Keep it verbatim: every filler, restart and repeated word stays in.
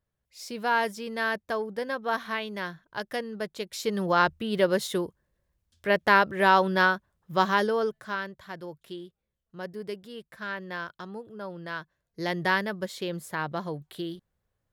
ꯁꯤꯕꯥꯖꯤꯅ ꯇꯧꯗꯅꯕ ꯍꯥꯏꯅ ꯑꯀꯟꯕ ꯆꯦꯛꯁꯤꯟꯋꯥ ꯄꯤꯔꯕꯁꯨ ꯄ꯭ꯔꯇꯥꯞꯔꯥꯎꯅ ꯕꯍꯂꯣꯜ ꯈꯥꯟ ꯊꯥꯗꯣꯛꯈꯤ, ꯃꯗꯨꯗꯒꯤ ꯈꯥꯟꯅ ꯑꯃꯨꯛ ꯅꯧꯅ ꯂꯥꯟꯗꯥꯅꯕ ꯁꯦꯝ ꯁꯥꯕ ꯍꯧꯈꯤ꯫